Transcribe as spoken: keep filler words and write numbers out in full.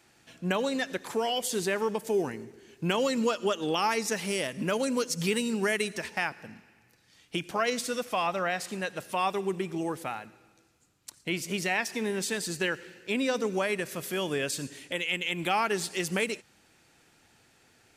knowing that the cross is ever before him, knowing what, what lies ahead, knowing what's getting ready to happen, he prays to the Father, asking that the Father would be glorified. He's, he's asking, in a sense, is there any other way to fulfill this? And, and, and, and God has, has made it